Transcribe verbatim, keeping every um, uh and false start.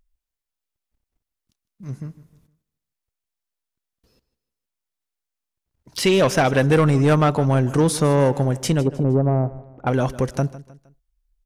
Ujú. Sí, o sea, aprender un idioma como el ruso o como el chino, que son idiomas hablados por tanto.